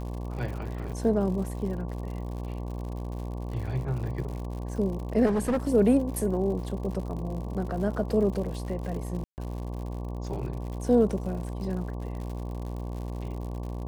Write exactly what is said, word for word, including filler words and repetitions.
はいはいはい。そういうのはあんま好きじゃなくて。意外なんだけど。そう。え、なんかそれこそリンツのチョコとかもなんか中トロトロしてたりする。そうね。そういうのとか好きじゃなくて。